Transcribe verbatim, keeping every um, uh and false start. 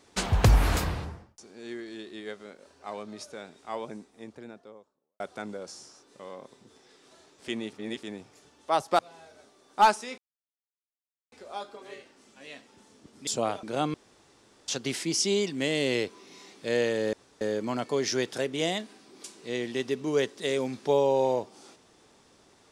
You, you have our Mister, our entrenador, Tandas. Oh. Fini, fini, fini. Passe, passe. Ah, si. Ah, Soit grand match difficile, mais euh, Monaco jouait très bien. Et le début était un peu